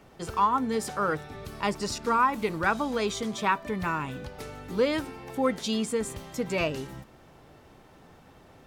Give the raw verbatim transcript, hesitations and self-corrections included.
is on this earth as described in Revelation chapter nine. Live for Jesus today.